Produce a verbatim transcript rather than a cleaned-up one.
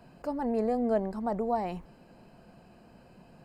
ก็มันมีเรื่องเงินเข้ามาด้วย